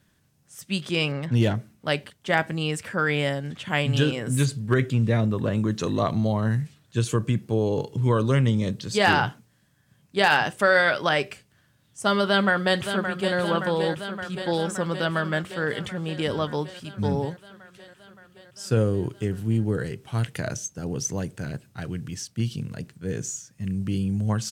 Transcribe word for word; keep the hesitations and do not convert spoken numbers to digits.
speaking yeah. like Japanese, Korean, Chinese. Just, just breaking down the language a lot more just for people who are learning it. Just Yeah. To... Yeah. For like, some of them are meant for beginner level people. Some of them are meant for intermediate level people. So if we were a podcast that was like that, I would be speaking like this and being more